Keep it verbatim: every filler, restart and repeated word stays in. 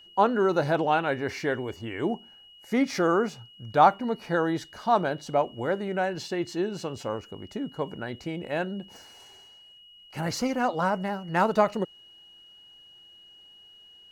under the headline I just shared with you, features Doctor Makari's comments about where the United States is on SARS CoV two, COVID nineteen, and can I say it out loud now? Now that Doctor